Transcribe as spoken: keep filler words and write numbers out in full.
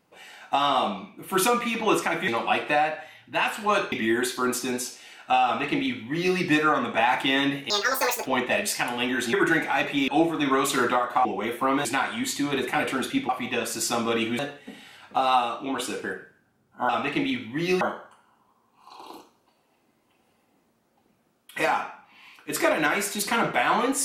Um, for some people, it's kind of, you don't like that. That's what beers, for instance, um, they can be really bitter on the back end, and almost so much to the point that it just kind of lingers. If you ever drink I P A, overly roasted or dark coffee, away from it, it's not used to it. It kind of turns people coffee does to somebody who's, uh, one more sip here. Um, they can be really, yeah, it's got a nice, just kind of balance.